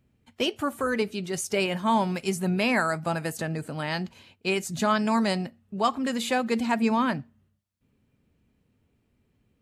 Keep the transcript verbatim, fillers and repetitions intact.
They'd prefer it if you just stay at home, is the mayor of Buena Vista, Newfoundland. It's John Norman. Welcome to the show. Good to have you on.